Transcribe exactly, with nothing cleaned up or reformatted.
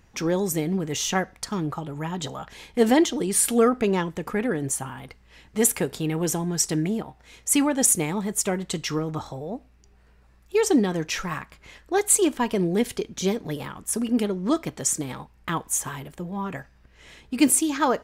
drills in with a sharp tongue called a radula, eventually slurping out the critter inside. This coquina was almost a meal. See where the snail had started to drill the hole? Here's another track. Let's see if I can lift it gently out so we can get a look at the snail outside of the water. You can see how it